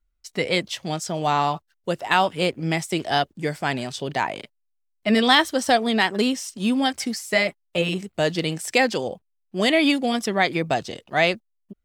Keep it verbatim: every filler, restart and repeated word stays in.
the itch once in a while without it messing up your financial diet. And then last but certainly not least, you want to set a budgeting schedule. When are you going to write your budget, right?